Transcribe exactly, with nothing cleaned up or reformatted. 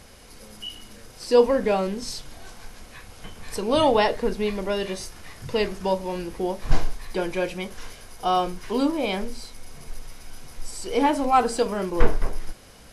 Silver guns. It's a little wet because me and my brother just played with both of them in the pool. Don't judge me. Um, blue hands. It has a lot of silver and blue.